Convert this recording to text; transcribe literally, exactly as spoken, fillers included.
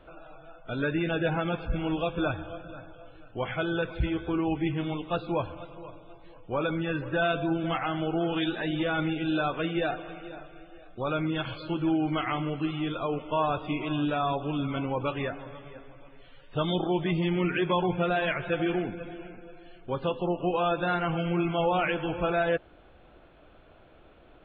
الذين دهمتهم الغفلة وحلت في قلوبهم القسوة ولم يزدادوا مع مرور الأيام إلا غيا، ولم يحصدوا مع مضي الأوقات إلا ظلما وبغيا. تمر بهم العبر فلا يعتبرون، وتطرق آذانهم المواعظ فلا